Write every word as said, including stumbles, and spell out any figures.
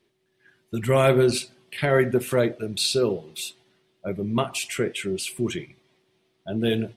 The drivers carried the freight themselves over much treacherous footing and then